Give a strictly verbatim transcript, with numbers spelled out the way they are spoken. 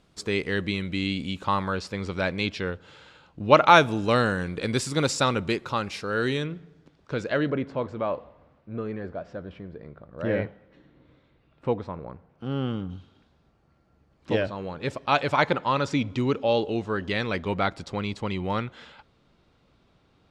estate, Airbnb, e-commerce, things of that nature. What I've learned, and this is going to sound a bit contrarian, because everybody talks about millionaires got seven streams of income, right? Yeah. Focus on one. Mm. Focus yeah. on one. If I, if I could honestly do it all over again, like go back to twenty twenty-one,